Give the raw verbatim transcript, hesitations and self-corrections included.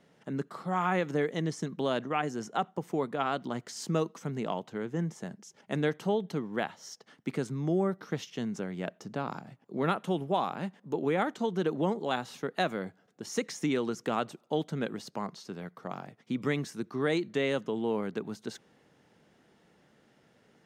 and the cry of their innocent blood rises up before God like smoke from the altar of incense. And they're told to rest because more Christians are yet to die. We're not told why, but we are told that it won't last forever. The sixth seal is God's ultimate response to their cry. He brings the great day of the Lord that was described